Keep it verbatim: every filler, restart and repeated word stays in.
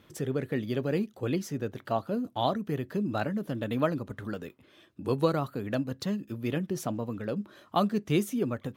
சிறுவர்கள் இருவரை கொலை செய்ததற்காக ஆறு பேருக்கு மரண தண்டனை வழங்கப்பட்டுள்ளது. வெவ்வேறாக இடம்பெற்ற இவ்விரண்டு சம்பவங்களும் அங்கு தேசிய மட்டத்தில்